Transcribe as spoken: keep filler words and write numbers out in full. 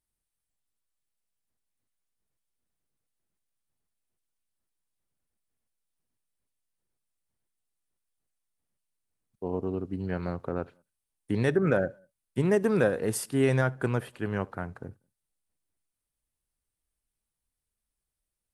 Doğrudur, bilmiyorum ben o kadar. Dinledim de. Dinledim de eski yeni hakkında fikrim yok kanka.